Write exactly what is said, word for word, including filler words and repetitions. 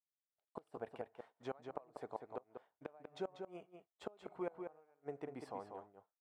Questo perché Giovanni Paolo secondo dava ai giovani ciò di cui avevano realmente bisogno,